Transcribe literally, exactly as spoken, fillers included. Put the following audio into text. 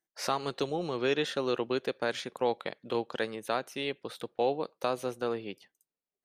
Саме тому ми вирішили робити перші кроки до українізації поступово та заздалегідь.